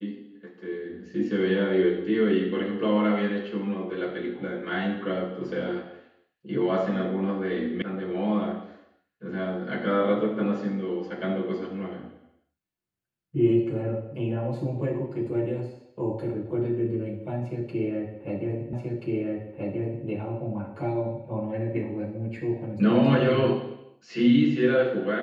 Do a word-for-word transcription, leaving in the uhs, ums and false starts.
Sí, este, sí se veía divertido y por ejemplo ahora habían hecho unos de la película de Minecraft, o sea, y o hacen algunos de están de moda, o sea, a cada rato están haciendo, sacando cosas nuevas. Y claro, digamos un juego que tú hayas o que recuerdes desde la infancia que te haya, que te haya dejado como marcado o no eres de jugar mucho cuando estabas No, yo pequeño. sí, sí era de jugar.